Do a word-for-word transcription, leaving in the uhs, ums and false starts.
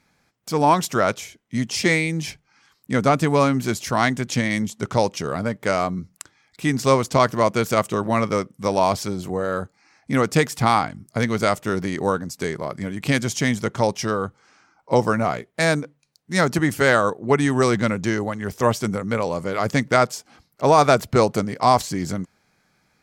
It's a long stretch. You change, you know, Donte Williams is trying to change the culture. I think um, Keaton Slovis talked about this after one of the, the losses where, you know, it takes time. I think it was after the Oregon State loss. You know, you can't just change the culture overnight. And, you know, to be fair, what are you really going to do when you're thrust into the middle of it? I think that's, a lot of that's built in the offseason.